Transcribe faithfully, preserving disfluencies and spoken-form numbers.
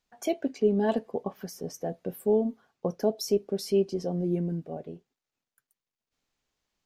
They are typically medical officers that perform autopsy procedures on the human body.